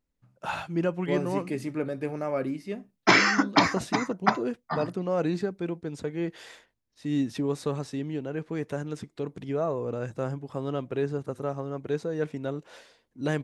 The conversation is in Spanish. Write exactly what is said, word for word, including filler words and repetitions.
Ah, mira, porque ¿Vos decís no, que simplemente es una avaricia? mm, hasta cierto punto es parte de una avaricia, pero pensá que si, si vos sos así de millonario es porque estás en el sector privado, ¿verdad? Estás empujando una empresa, estás trabajando en una empresa y al final las